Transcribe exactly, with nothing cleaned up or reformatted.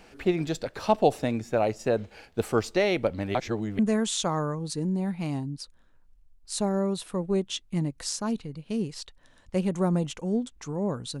Repeating just a couple things that I said the first day, but many I'm sure we've their sorrows in their hands, sorrows for which, in excited haste, they had rummaged old drawers